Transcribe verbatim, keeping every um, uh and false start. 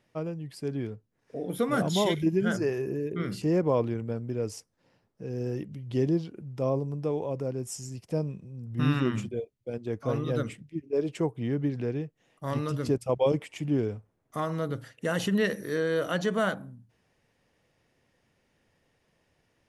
halen yükseliyor. O, o E, zaman Ama o şey, dediğiniz he, e, e, hı, şeye bağlıyorum ben biraz. E, gelir dağılımında o adaletsizlikten büyük hı, ölçüde bence kay yani anladım, şu birileri çok yiyor, birileri gittikçe anladım, tabağı küçülüyor. anladım. Yani şimdi e, acaba